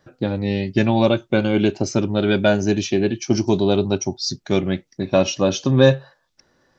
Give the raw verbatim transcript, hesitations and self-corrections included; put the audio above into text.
Yani genel olarak ben öyle tasarımları ve benzeri şeyleri çocuk odalarında çok sık görmekle karşılaştım ve